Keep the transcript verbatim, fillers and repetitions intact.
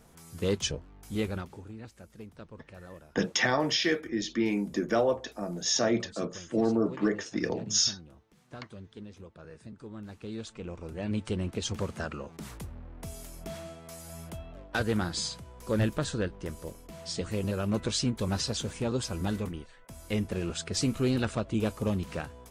De hecho, llegan a ocurrir hasta treinta por cada hora. The township is being developed on the site of former brick fields. Tanto en quienes lo padecen como en aquellos que lo rodean y tienen que soportarlo. Además, con el paso del tiempo, se generan otros síntomas asociados al mal dormir, entre los que se incluyen la fatiga crónica,